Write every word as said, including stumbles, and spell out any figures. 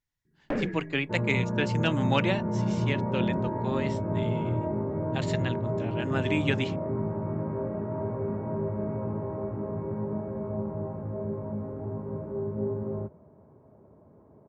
Sí, porque ahorita que estoy haciendo memoria, sí es cierto, le tocó este Arsenal contra Real Madrid. Y yo dije,